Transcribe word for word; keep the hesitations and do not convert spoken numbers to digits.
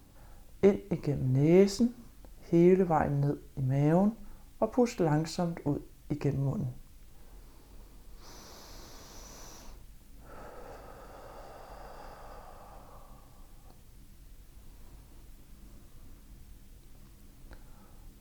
Ind igennem næsen, hele vejen ned i maven, og pust langsomt ud igennem munden.